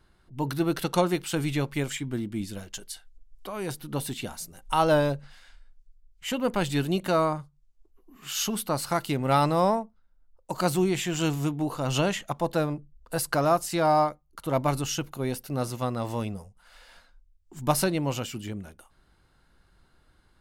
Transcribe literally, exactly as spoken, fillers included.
Bo gdyby ktokolwiek przewidział, pierwsi byliby Izraelczycy. To jest dosyć jasne. Ale siódmego października, szósta z hakiem rano, okazuje się, że wybucha rzeź, a potem eskalacja, która bardzo szybko jest nazywana wojną w basenie Morza Śródziemnego.